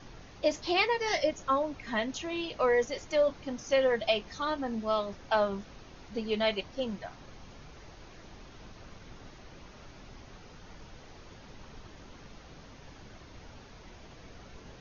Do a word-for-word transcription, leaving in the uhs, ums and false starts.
Is Canada its own country, or is it still considered a commonwealth of the United Kingdom?